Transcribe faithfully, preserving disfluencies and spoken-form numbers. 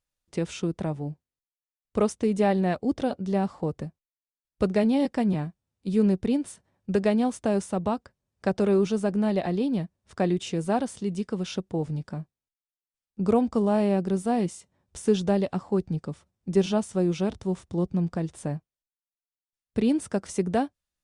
тевшую траву. Просто идеальное утро для охоты. Подгоняя коня, юный принц догонял стаю собак, которые уже загнали оленя в колючие заросли дикого шиповника. Громко лая и огрызаясь, псы ждали охотников, держа свою жертву в плотном кольце. Принц, как всегда,